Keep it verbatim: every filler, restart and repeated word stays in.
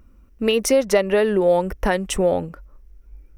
major general Luong Thanh Chuong